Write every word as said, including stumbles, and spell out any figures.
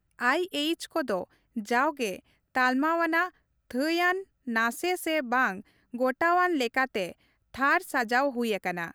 ᱟᱭ H ᱠᱚᱫᱚ ᱡᱟᱣᱜᱮ ᱛᱟᱞᱢᱟᱣᱟᱱᱟᱜ, ᱛᱷᱟᱹᱭᱟᱱ, ᱱᱟᱥᱮ ᱥᱮ ᱵᱟᱝ ᱜᱚᱴᱟᱣᱟᱱ ᱞᱮᱠᱟᱛᱮ ᱛᱷᱟᱨ ᱥᱟᱡᱟᱣ ᱦᱩᱭ ᱟᱠᱟᱱᱟ ᱾